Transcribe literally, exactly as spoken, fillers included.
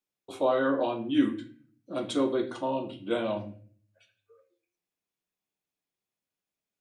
fire on mute until they calmed down.